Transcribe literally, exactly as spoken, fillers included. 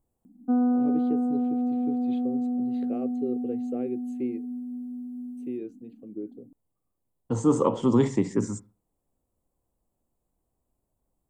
Da habe ich jetzt eine fünfzig fünfzig Chance und ich rate oder ich sage C. C ist nicht von Goethe. Das ist absolut richtig. Das ist